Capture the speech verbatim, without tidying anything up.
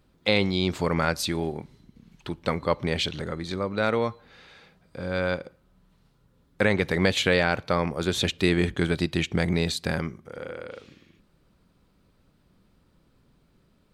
ennyi információ tudtam kapni esetleg a vízilabdáról. Rengeteg meccsre jártam, az összes tévés közvetítést megnéztem.